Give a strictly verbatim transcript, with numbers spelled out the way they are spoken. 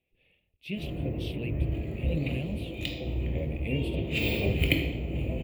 Just couldn't sleep tonight. Anyone else? An instant.